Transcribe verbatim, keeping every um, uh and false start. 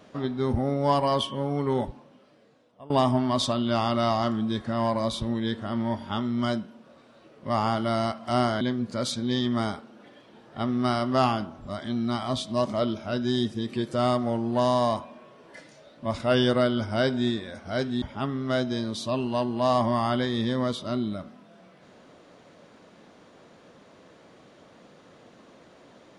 عبده ورسوله. اللهم صل على عبدك ورسولك محمد وعلى آله تسليما. أما بعد، فإن أصدق الحديث كتاب الله، وخير الهدي هدي محمد صلى الله عليه وسلم،